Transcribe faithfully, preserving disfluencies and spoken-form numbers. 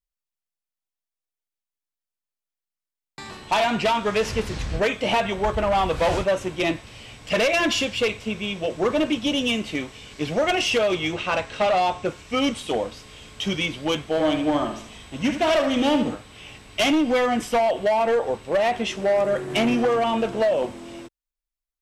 Hi, I'm John Graviscus. It's great to have you working around the boat with us again. Today on Shipshape T V, what we're going to be getting into is we're going to show you how to cut off the food source to these wood-boring worms. And you've got to remember, anywhere in salt water or brackish water, anywhere on the globe,